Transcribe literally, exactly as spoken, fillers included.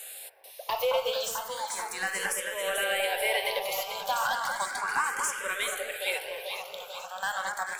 avere degli sfoghi al di là della scuola e avere delle possibilità anche controllate sicuramente, perché non hanno l'età per